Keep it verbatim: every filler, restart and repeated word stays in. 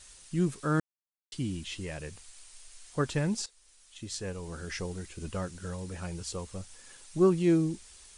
You've earned tea, she added. Hortense, she said over her shoulder to the dark girl behind the sofa, will you...